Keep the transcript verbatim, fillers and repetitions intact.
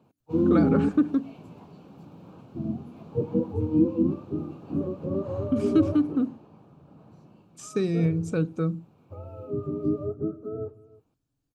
Claro. Sí, exacto.